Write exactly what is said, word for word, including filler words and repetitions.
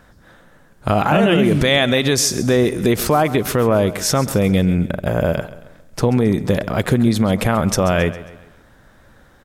Uh, I don't really get banned. They just they, they flagged it for like something and uh, told me that I couldn't use my account until I